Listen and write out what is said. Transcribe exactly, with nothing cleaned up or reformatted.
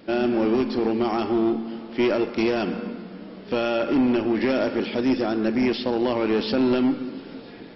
ويوتر معه في القيام، فإنه جاء في الحديث عن النبي صلى الله عليه وسلم